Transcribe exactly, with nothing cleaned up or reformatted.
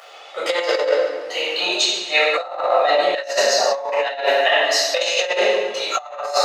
Together, they teach Yuka many lessons about life and especially the arts.